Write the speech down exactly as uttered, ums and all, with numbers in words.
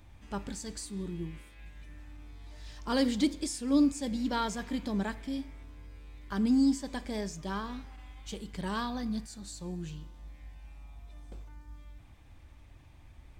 paprsek Súrjův. Ale vždyť i slunce bývá zakryto mraky a nyní se také zdá, že i krále něco souží.